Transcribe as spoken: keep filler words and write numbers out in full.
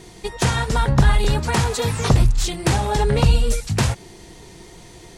Drive my body around you, bitch, you know what I mean.